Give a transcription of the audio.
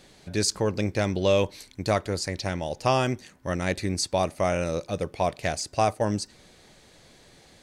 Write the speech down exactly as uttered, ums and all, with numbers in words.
Discord link down below. You can talk to us anytime, all the time. We're on iTunes, Spotify, and other podcast platforms.